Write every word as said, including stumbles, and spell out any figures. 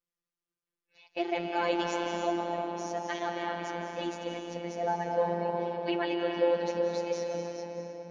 R M K edistab omandamisse täna peamiselt Eesti metsades elavaid loomi võimalikult looduslikus keskkonnas.